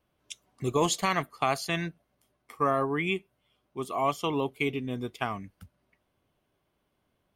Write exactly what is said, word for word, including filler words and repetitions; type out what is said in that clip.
The ghost town of Clason Prairie was also located in the town.